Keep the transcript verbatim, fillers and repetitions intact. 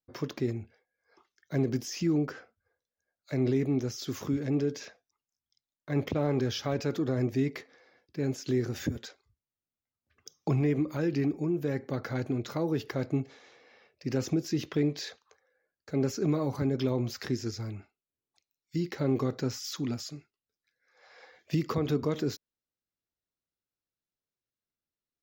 kaputt gehen. Eine Beziehung, ein Leben, das zu früh endet, ein Plan, der scheitert oder ein Weg, der ins Leere führt. Und neben all den Unwägbarkeiten und Traurigkeiten, die das mit sich bringt, kann das immer auch eine Glaubenskrise sein. Wie kann Gott das zulassen? Wie konnte Gott es